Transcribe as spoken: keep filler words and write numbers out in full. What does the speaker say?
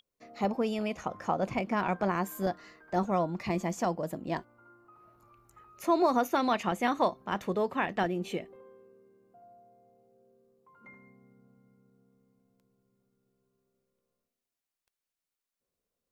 还不会因为烤烤得太干而不拉丝。等会儿我们看一下效果怎么样。葱末和蒜末炒香后，把土豆块倒进去，